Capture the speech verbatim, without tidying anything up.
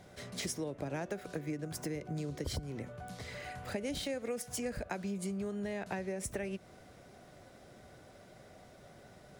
Число аппаратов в ведомстве не уточнили. Входящая в Ростех объединенная авиастроительство